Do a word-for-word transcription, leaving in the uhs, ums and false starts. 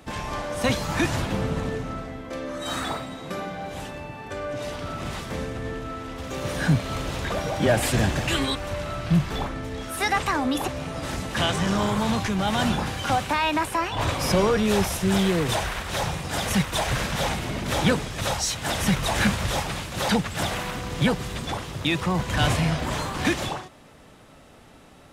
せいふっ。安らか。姿を見せ。風の赴くままに答えなさい。総流水曜。せいよっしせいとよっ行こう風よ。ふっ。